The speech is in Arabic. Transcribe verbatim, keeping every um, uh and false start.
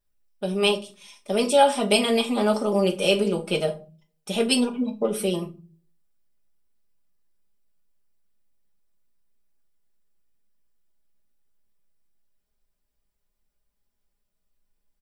فهماكي. طب انتي لو حبينا ان احنا نخرج ونتقابل وكده، تحبي نروح ناكل فين؟